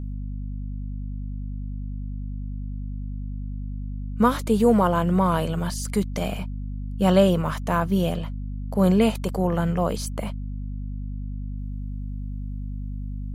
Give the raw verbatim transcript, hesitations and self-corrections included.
Mahti Jumalan maailmas kytee ja leimahtaa viel kuin lehtikullan loiste.